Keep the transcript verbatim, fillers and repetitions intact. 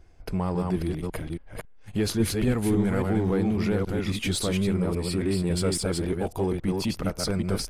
мало да велико. Если в Первую мировую войну жертвы из числа мирного населения составили около пяти процентов,